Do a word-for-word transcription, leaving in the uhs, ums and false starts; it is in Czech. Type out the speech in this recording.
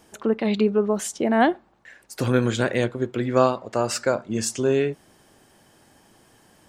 Kvůli každý blbosti, ne? Z toho mi možná i jako vyplývá otázka, jestli